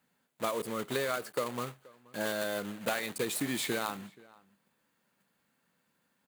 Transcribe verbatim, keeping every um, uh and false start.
bij Ooit een Mooie Kleren uitgekomen. Um, daarin twee studies gedaan.